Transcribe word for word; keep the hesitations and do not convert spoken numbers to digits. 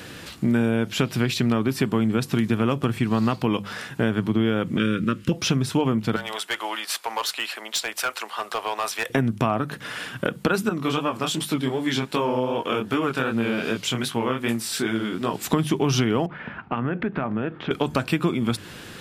przed wejściem na audycję, bo inwestor i deweloper firma Napolo wybuduje na poprzemysłowym terenie u zbiegu ulic Pomorskiej Chemicznej centrum handlowe o nazwie N-Park. Prezydent Gorzowa w naszym studiu mówi, że to były tereny przemysłowe, więc no, w końcu ożyją, a my pytamy, czy o takiego inwestora